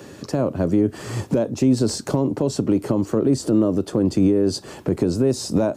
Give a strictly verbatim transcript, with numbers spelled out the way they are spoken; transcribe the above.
out, have you, that Jesus can't possibly come for at least another twenty years because this, that,